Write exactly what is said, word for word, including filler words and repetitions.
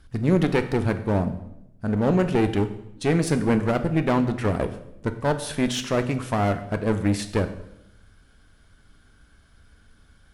The new detective had gone, and a moment later, Jameson went rapidly down the drive, the cop's feet striking fire at every step.